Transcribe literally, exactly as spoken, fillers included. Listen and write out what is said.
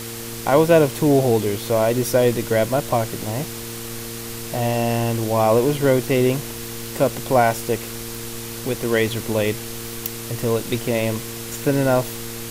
I was out of tool holders, so I decided to grab my pocket knife, and while it was rotating, cut the plastic with the razor blade until it became thin enough